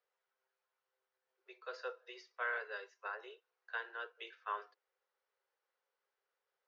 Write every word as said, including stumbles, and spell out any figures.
Because of this Paradise Valley cannot be found.